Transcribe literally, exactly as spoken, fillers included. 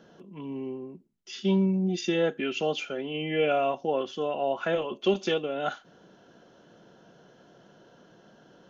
嗯，听一些比如说纯音乐啊，或者说哦，还有周杰伦啊。